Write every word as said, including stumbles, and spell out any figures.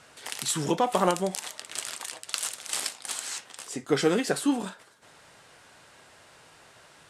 Il s'ouvre pas par l'avant. Ces cochonneries, ça s'ouvre.